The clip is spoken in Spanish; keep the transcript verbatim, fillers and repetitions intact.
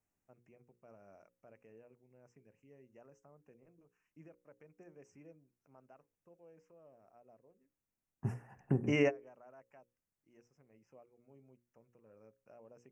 tiempo para, para que haya alguna sinergia y ya la estaban teniendo. Y de repente deciden mandar todo eso a, a la roña y agarrar a Kat. Y eso se me hizo algo muy, muy tonto, la verdad. Ahora sí